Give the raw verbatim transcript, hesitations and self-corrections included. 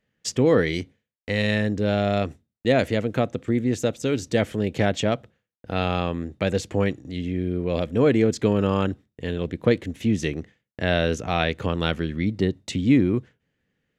story. And uh, yeah, if you haven't caught the previous episodes, definitely catch up. Um, by this point, you will have no idea what's going on, and it'll be quite confusing as I, Con Lavery, read it to you.